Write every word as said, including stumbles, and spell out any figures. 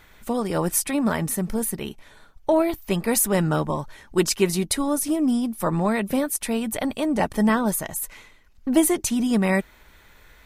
Folio with streamlined simplicity, or Thinkorswim Mobile, which gives you tools you need for more advanced trades and in-depth analysis. Visit T D Ameritrade.